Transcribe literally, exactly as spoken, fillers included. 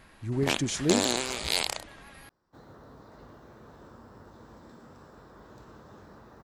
You wish to sleep?